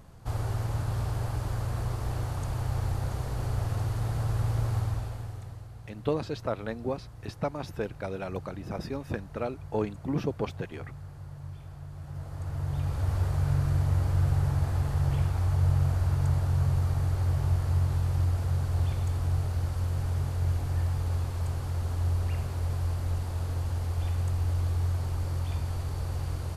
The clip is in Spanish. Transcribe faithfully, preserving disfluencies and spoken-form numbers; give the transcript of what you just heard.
En todas estas lenguas está más cerca de la localización central o incluso posterior.